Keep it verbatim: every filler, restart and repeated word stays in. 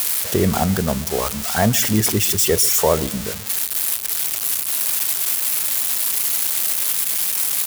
dem angenommen worden, einschließlich des jetzt vorliegenden.